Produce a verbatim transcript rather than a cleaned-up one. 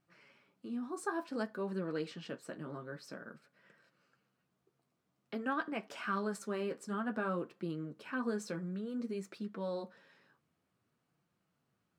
You also have to let go of the relationships that no longer serve. And not in a callous way. It's not about being callous or mean to these people.